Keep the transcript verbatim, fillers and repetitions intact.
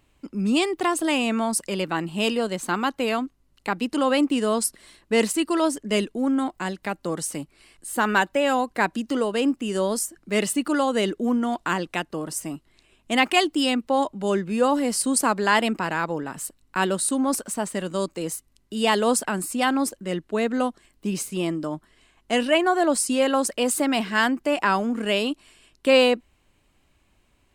mientras leemos el Evangelio de San Mateo, capítulo veintidós, versículos del uno al catorce. San Mateo, capítulo veintidós, versículo del uno al catorce. En aquel tiempo volvió Jesús a hablar en parábolas a los sumos sacerdotes y a los ancianos del pueblo, diciendo: El reino de los cielos es semejante a un rey que